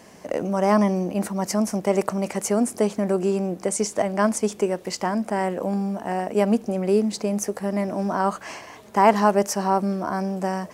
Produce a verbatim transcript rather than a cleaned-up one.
modernen Informations- und Telekommunikationstechnologien, das ist ein ganz wichtiger Bestandteil, um äh, ja, mitten im Leben stehen zu können, um auch Teilhabe zu haben an der